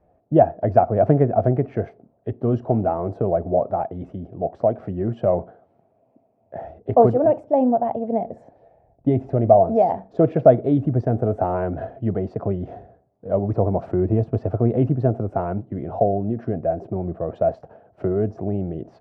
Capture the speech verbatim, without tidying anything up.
Yeah, exactly. I think it, I think it's just, it does come down to like what that eighty looks like for you. So, it oh, could, do you want to explain what that even is? The eighty twenty balance. Yeah. So it's just like eighty percent of the time you're basically, uh, we're talking about food here specifically, eighty percent of the time you're eating whole, nutrient dense, minimally processed foods, lean meats.